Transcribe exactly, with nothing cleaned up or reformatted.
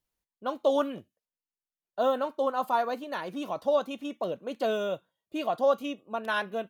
น้องตุลเออน้องตูนเอาไฟล์ไว้ที่ไหนพี่ขอโทษที่พี่เปิดไม่เจอพี่ขอโทษที่มันนานเกิน